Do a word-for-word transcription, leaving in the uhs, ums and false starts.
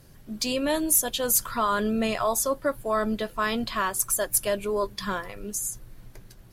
Daemons such as cron may also perform defined tasks at scheduled times.